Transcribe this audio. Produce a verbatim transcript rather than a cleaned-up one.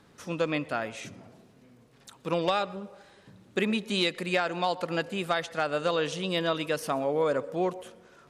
fundamentais. Por um lado, permitia criar uma alternativa à Estrada da Lajinha na ligação ao aeroporto,